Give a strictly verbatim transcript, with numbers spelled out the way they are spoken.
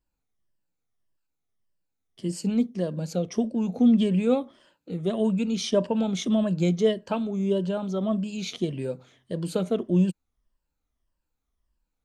Kesinlikle. Mesela çok uykum geliyor e, ve o gün iş yapamamışım ama gece tam uyuyacağım zaman bir iş geliyor. E bu sefer uyu